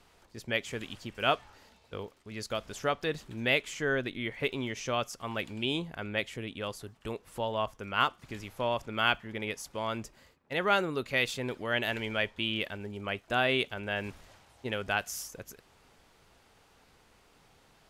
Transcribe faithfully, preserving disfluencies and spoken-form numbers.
Just make sure that you keep it up. So we just got disrupted. Make sure that you're hitting your shots unlike me, and make sure that you also don't fall off the map, because if you fall off the map, you're going to get spawned in a random location where an enemy might be, and then you might die, and then, you know, that's that's it.